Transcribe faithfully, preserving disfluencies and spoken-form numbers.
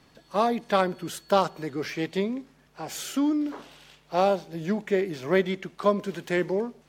High time to start negotiating as soon as the U K is ready to come to the table